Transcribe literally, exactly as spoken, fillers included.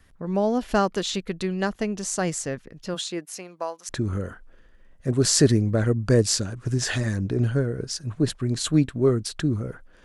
Romola felt that she could do nothing decisive until she had seen Baldassarre to her, and was sitting by her bedside with his hand in hers and whispering sweet words to her.